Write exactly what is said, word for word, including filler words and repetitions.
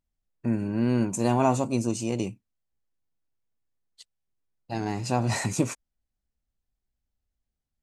อืมแสดงว่าเราชอบกินซูชิอะดิใช่ไหมชอบอาหารญี่ปุ่น